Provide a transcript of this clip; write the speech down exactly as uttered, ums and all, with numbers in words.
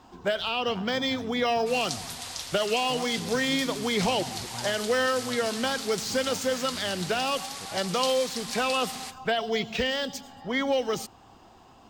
that out of many we are one, that while we breathe, we hope, and where we are met with cynicism and doubt, and those who tell us that we can't, we will respond.